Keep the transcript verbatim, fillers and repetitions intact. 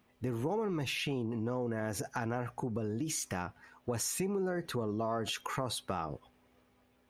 The Roman machine known as an arcuballista was similar to a large crossbow.